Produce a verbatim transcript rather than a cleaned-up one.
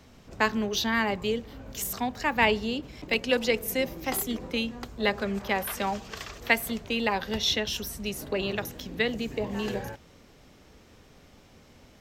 par nos gens à la ville qui seront travaillés. Fait que l'objectif, faciliter la communication, faciliter la recherche aussi des citoyens lorsqu'ils veulent des permis. Lorsqu'ils